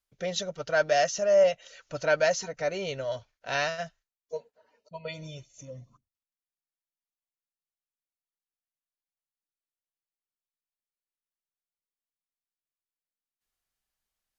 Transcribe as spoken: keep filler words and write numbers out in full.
penso che potrebbe essere, potrebbe essere carino, eh? Co- Come inizio.